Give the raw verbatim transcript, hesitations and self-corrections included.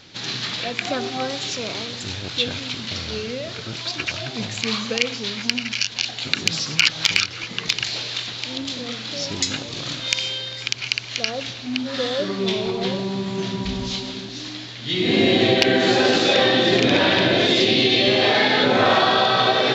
अच्छा बहुत है। अच्छा ये मिक्सी बाइज है।